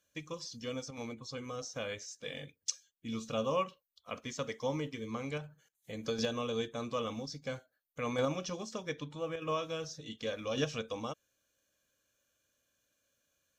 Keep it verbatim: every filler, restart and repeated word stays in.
Yo en ese momento soy más a este ilustrador, artista de cómic y de manga, entonces ya no le doy tanto a la música, pero me da mucho gusto que tú todavía lo hagas y que lo hayas retomado.